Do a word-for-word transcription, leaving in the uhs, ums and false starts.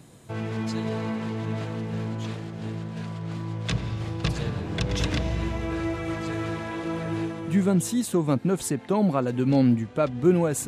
Du vingt-six au vingt-neuf septembre, à la demande du pape Benoît